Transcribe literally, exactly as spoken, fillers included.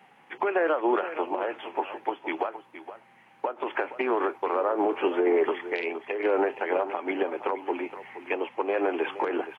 La escuela era dura, los maestros, por supuesto, igual. ¿Cuántos castigos recordarán muchos de los que integran esta gran familia Metrópoli que nos ponían en la escuela?